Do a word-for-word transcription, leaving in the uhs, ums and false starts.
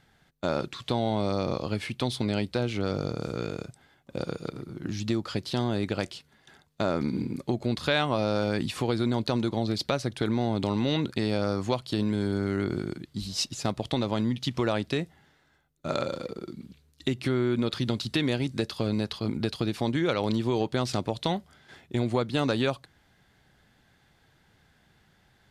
euh, tout en euh, réfutant son héritage euh, euh, judéo-chrétien et grec. Euh, au contraire, euh, il faut raisonner en termes de grands espaces actuellement dans le monde et euh, voir qu'il y a une, euh, il, c'est important d'avoir une multipolarité euh, et que notre identité mérite d'être, d'être, d'être défendue. Alors au niveau européen, c'est important et on voit bien d'ailleurs